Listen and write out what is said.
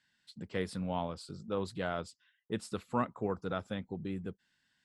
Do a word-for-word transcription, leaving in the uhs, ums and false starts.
the Cason Wallaces, those guys. It's the front court that I think will be the